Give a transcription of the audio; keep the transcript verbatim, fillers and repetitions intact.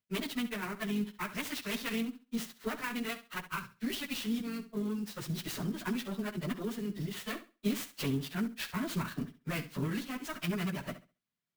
Managementberaterin, Pressesprecherin, ist Vortragende, hat acht Bücher geschrieben und was mich besonders angesprochen hat in deiner großen Liste ist, Change kann Spaß machen, weil Fröhlichkeit ist auch einer meiner Werte.